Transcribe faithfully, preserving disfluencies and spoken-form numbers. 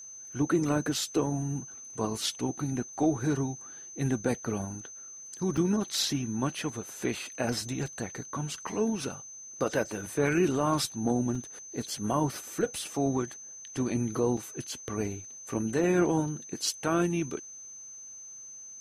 looking like a stone while stalking the Koheru in the background, who do not see much of a fish as the attacker comes closer. But at the very last moment its mouth flips forward to engulf its prey. From there on its tiny but